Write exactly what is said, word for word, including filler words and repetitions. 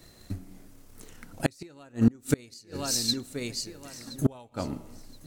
I see a lot of new faces. A lot of new faces. Welcome.